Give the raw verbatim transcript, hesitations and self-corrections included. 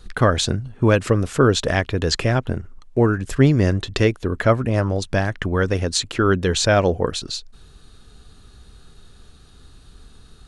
Carson, who had from the first acted as captain, ordered three men to take the recovered animals back to where they had secured their saddle horses.